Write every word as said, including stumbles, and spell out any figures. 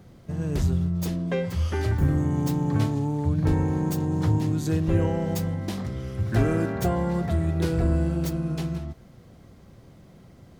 Nous nous aimions le temps d'une